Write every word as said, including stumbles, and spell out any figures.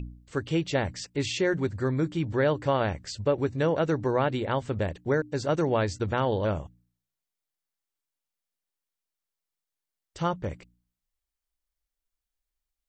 for Kh-X, is shared with Gurmukhi Braille Ka-X but with no other Bharati alphabet, where, as otherwise the vowel O. Topic.